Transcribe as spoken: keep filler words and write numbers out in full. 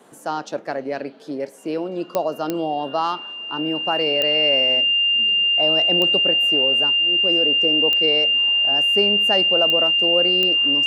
Sa cercare di arricchirsi, ogni cosa nuova, a mio parere, è, è molto preziosa. Comunque io ritengo che eh, senza i collaboratori non